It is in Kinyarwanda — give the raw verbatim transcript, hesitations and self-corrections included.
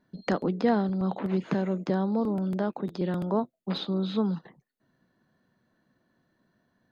uhita ujyanwa ku bitaro bya Murunda kugira ngo usuzumwe